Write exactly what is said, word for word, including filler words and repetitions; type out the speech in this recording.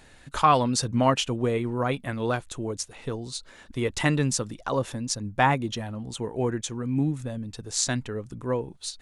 Columns had marched away right and left towards the hills. The attendants of the elephants and baggage animals were ordered to remove them into the center of the groves.